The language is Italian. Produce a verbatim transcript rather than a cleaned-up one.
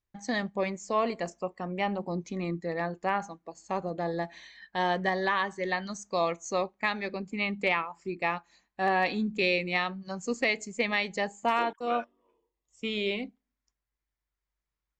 È un po' insolita, sto cambiando continente in realtà, sono passata dal, eh, dall'Asia l'anno scorso, cambio continente Africa, eh, in Kenya. Non so se ci sei mai già Oh, che stato. bello. Sì?